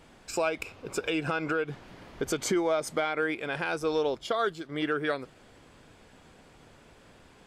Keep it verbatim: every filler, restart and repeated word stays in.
Looks like it's an eight hundred. It's a two S battery, and it has a little charge meter here on the